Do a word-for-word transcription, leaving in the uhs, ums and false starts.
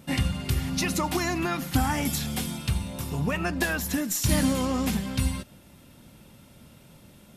just to win the fight. But when the dust had settled,